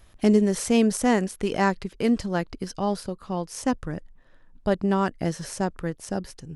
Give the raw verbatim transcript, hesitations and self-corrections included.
And in the same sense, the active intellect is also called separate, but not as a separate substance.